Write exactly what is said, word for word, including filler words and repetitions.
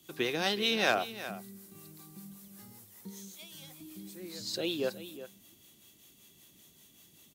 A big idea. See ya. See ya. See ya.